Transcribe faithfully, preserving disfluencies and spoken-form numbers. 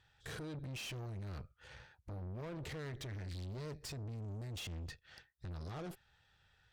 could be showing up, but one character has yet to be mentioned, and a lot of